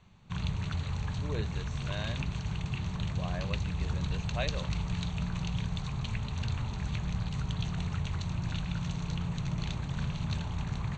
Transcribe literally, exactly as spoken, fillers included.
Who is this man? Why was he given this title?